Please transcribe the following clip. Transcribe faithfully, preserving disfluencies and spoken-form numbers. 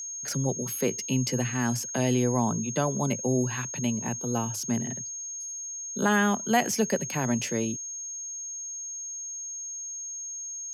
and what will fit into the house earlier on. You don't want it all happening at the last minute. Now, let's look at the cabinetry.